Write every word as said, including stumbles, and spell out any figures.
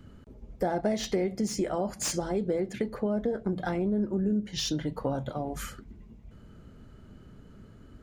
Dabei stellte sie auch zwei Weltrekorde und einen olympischen Rekord auf.